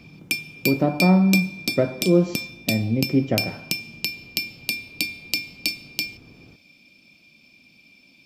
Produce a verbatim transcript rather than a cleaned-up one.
Uttapam, bratwurst, and nikujaga.